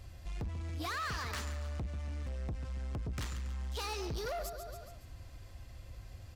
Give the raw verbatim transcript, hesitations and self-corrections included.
Yan! Can you